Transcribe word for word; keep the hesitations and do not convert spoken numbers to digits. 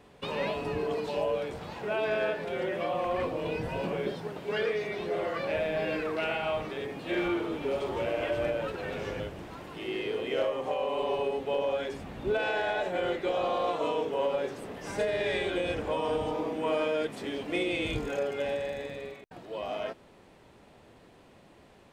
Sailing homeward to meet the land.